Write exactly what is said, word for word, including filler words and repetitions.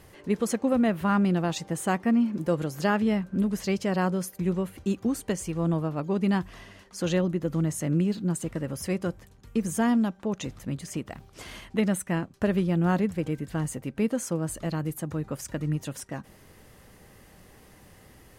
Ви посакуваме вам и на вашите сакани добро здравје, многу среќа, радост, љубов и успеси во новава година, со желби да донесе мир на секаде во светот и взаемна почит меѓу сите. Денеска, први јануари две илјади дваесет и пета, со вас е Радица Бојковска-Димитровска.